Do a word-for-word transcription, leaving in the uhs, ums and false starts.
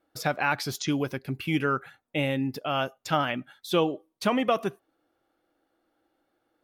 have access to with a computer and uh, time. So tell me about the